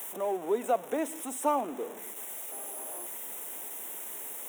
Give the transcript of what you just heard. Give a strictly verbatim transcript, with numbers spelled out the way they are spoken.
you know, is the best sound.